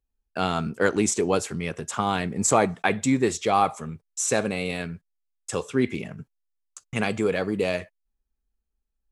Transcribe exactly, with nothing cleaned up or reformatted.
Um, or at least it was for me at the time. And so I I do this job from seven a.m. till three p.m. and I do it every day.